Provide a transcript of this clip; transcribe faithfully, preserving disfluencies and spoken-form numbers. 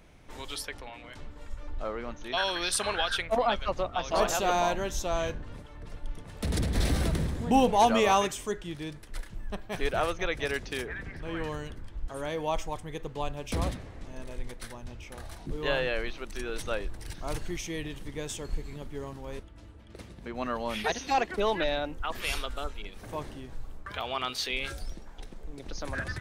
We'll just take the long way. Oh, we're going to see? Oh, there's someone watching. Oh, I saw, I saw. Right side, right side. Boom, on me, Alex. Frick you, dude. Dude, I was gonna get her too. No, you weren't. Alright, watch, watch me get the blind headshot. And I didn't get the blind headshot. We yeah, won. yeah, we just went to the other side. I'd appreciate it if you guys start picking up your own weight. We won our one. I just got a kill, man. Alfie, I'm above you. Fuck you. Got one on C. Give to someone else.